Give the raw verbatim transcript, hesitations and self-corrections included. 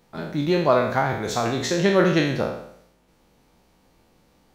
P T M वारनि खां हिकिड़े साल जी एक्सटेंशन वठी छॾी अथव।